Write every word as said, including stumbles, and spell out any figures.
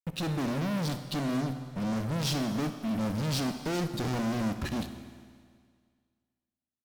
Kebe luzit kemi an a vijel bet an a vijel eut an an pri.